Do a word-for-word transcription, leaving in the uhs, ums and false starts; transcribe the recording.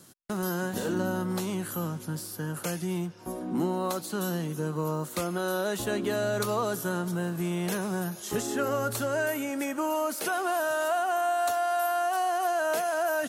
دلم میخواد مثل قدیم موهاتوی ببافمش، اگر بازم ببینم چشاتوی میبوسمش.